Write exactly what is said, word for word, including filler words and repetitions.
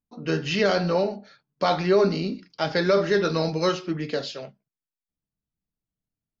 de Giano Baglioni a fait l'objet de nombreuses publications.